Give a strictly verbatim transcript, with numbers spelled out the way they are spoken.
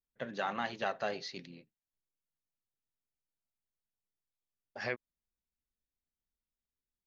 जाना ही जाता है इसीलिए। है।